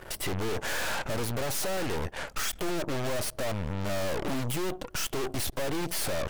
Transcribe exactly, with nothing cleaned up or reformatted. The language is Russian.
вы разбросали, что у вас там уйдет, что испарится,